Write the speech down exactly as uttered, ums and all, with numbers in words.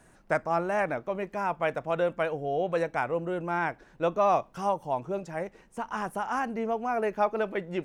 แต่ตอนแรกเนี่ยก็ไม่กล้าไปแต่พอเดินไปโอ้โหบรรยากาศร่มรื่นมากแล้วก็ข้าวของเครื่องใช้สะอาดสะอ้านดีมากๆเลยครับก็เลยไปหยิบ